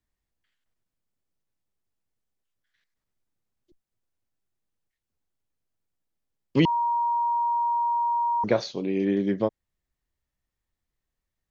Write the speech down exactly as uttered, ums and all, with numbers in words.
Oui, regarde sur les, les vingt.